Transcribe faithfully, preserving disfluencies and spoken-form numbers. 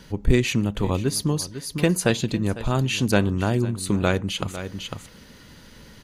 Europäischem Naturalismus kennzeichnet den japanischen seine Neigung zum Leidenschaft.